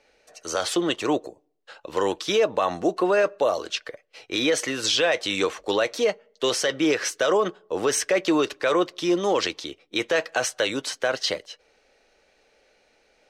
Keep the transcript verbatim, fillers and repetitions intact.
засунуть руку. В руке бамбуковая палочка, и если сжать ее в кулаке, то с обеих сторон выскакивают короткие ножики и так остаются торчать.